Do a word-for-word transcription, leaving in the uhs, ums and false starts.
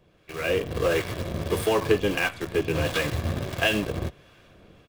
right? Like, before Pigeon, after Pigeon, I think. And